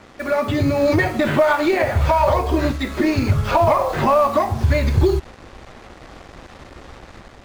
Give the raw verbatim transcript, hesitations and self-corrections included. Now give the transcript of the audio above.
Les blancs qui nous mettent des barrières, entre nous c'est pire, on se drogue, on se fait des coups.